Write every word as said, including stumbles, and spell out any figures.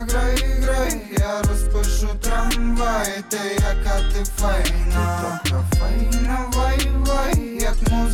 Грай, грай, я розпишу трамвай, ти яка ти файна, така файна, вай, вай, як музика.